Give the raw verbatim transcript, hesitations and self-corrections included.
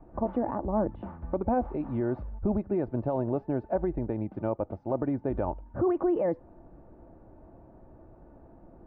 culture at large. For the past eight years, Who Weekly has been telling listeners everything they need to know about the celebrities they don't. Who Weekly airs